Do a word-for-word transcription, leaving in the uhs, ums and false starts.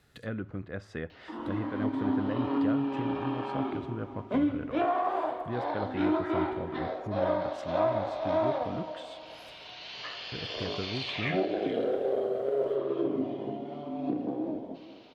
edu punkt se. Där hittar ni också lite länkar till andra saker som vi har pratat om här idag. Vi har spelat in ett samtal om Hundradets landstudio på Lux. Det är Peter Rosling.